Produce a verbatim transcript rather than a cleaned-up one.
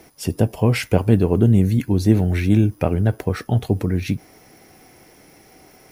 Cette approche permet de redonner vie aux évangiles par une approche anthropologique.